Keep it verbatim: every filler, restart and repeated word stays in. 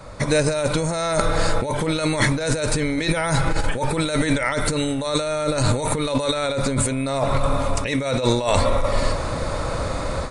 محدثاتها وكل محدثة بدعة وكل بدعة ضلالة وكل ضلالة في النار. عباد الله،